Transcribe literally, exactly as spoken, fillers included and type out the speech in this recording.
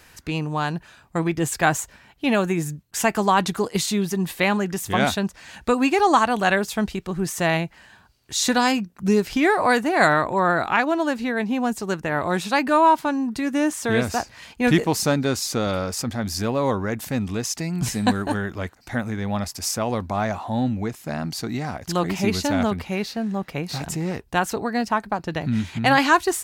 being one where we discuss, you know, these psychological issues and family dysfunctions. Yeah. But we get a lot of letters from people who say, should I live here or there? Or I want to live here and he wants to live there. Or should I go off and do this? Or yes. is that, you know, people th- send us uh, sometimes Zillow or Redfin listings, and we're, we're like, apparently they want us to sell or buy a home with them. So yeah, it's location, crazy what's happening. Location, location, location. That's it. That's what we're going to talk about today. Mm-hmm. And I have to